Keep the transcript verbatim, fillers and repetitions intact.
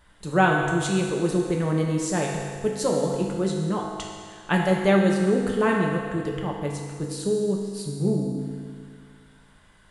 round to see if it was open on any side, but saw it was not, and that there was no climbing up to the top, as it was so smooth.